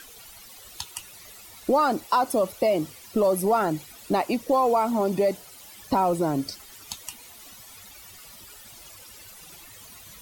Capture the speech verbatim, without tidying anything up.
one out of ten plus one na equal one hundred thousand.